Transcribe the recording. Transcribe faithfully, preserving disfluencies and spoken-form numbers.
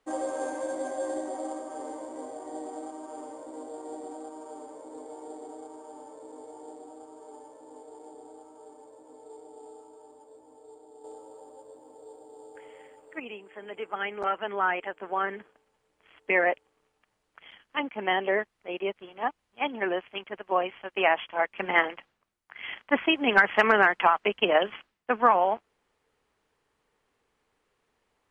Greetings in the divine love and light of the One Spirit. I'm Commander Lady Athena, and you're listening to the voice of the Ashtar Command. This evening, our seminar topic is the role